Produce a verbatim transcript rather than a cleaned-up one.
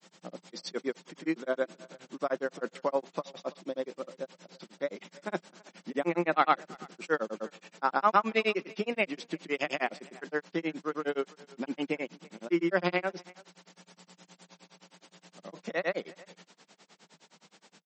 Uh, so if you have to do that, buy there for twelve plus maybe, that's okay. Young at heart, for sure. Uh, how many teenagers do we have? If you're thirteen through nineteen. See your hands? Okay.